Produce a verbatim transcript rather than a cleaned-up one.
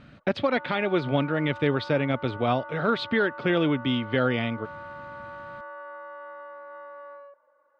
That's what I kind of was wondering if they were setting up as well. Her spirit clearly would be very angry.